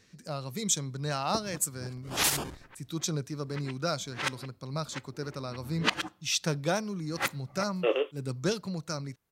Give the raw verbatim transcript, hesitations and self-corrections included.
הערבים שהם בני הארץ, וציטוט של נתיבה בן יהודה, שהייתה לוחמת פלמ"ח, שהיא כותבת על הערבים, השתגענו להיות כמותם, לדבר כמותם,